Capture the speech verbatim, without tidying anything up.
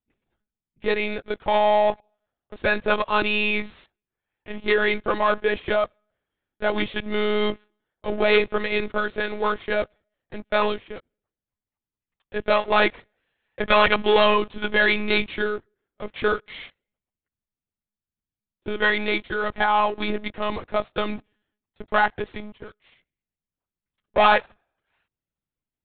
getting the call, a sense of unease, and hearing from our bishop that we should move away from in-person worship and fellowship. It felt like it felt like a blow to the very nature of church, to the very nature of how we had become accustomed to practicing church. But